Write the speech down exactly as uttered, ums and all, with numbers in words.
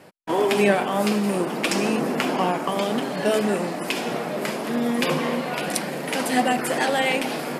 We are on the move. We are on the move. Mm-hmm. Got to head back to L A.